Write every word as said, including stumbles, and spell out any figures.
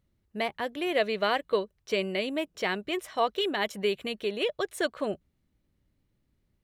मैं अगले रविवार को चेन्नई में चैंपियंस हॉकी मैच देखने के लिए उत्सुक हूँ।